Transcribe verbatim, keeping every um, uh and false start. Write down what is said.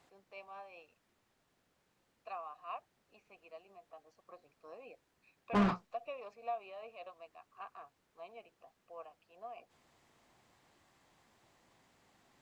simplemente un tema de trabajar y seguir alimentando su proyecto de vida. Pero resulta que Dios y la vida dijeron, venga, ah, ah, no señorita, por aquí no es.